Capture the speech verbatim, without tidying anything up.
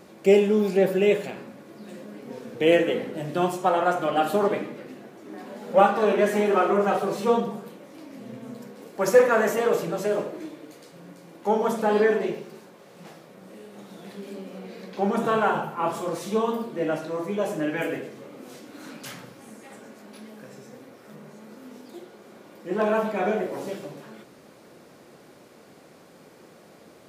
¿Qué luz refleja? Verde. En dos palabras, no la absorbe. ¿Cuánto debería ser el valor de absorción? Pues cerca de cero, si no cero. ¿Cómo está el verde? ¿Cómo está la absorción de las clorofilas en el verde? Es la gráfica verde, por cierto.